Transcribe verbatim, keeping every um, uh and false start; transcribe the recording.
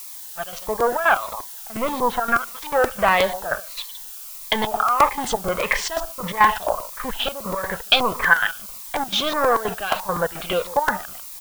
Let us dig a well, and then we shall not fear to die of thirst. And they all consented except the Jackal, who hated work of any kind, and generally got somebody to do it for him.